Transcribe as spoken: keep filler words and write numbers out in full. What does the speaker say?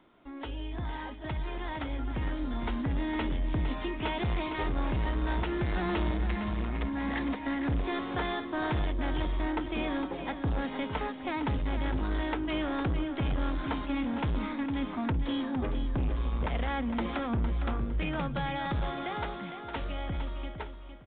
Contigo, cerrar mis ojos contigo para